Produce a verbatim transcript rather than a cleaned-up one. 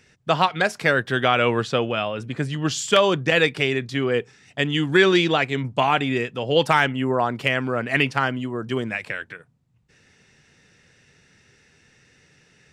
the Hot Mess character got over so well is because you were so dedicated to it and you really like embodied it the whole time you were on camera and anytime you were doing that character.